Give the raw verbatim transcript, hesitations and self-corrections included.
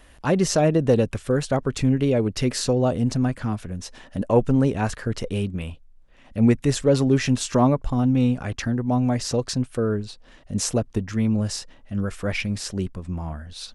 I decided that at the first opportunity I would take Sola into my confidence and openly ask her to aid me. And with this resolution strong upon me, I turned among my silks and furs and slept the dreamless and refreshing sleep of Mars.